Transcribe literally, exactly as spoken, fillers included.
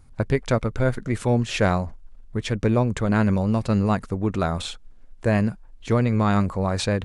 I picked up a perfectly formed shell, which had belonged to an animal not unlike the woodlouse. Then, joining my uncle, I said,